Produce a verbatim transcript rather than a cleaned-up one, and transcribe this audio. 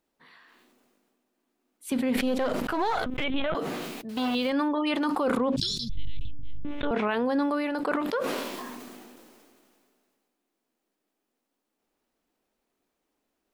Sí, prefiero, ¿cómo? Prefiero vivir en un gobierno corrupto, o rango en un gobierno corrupto.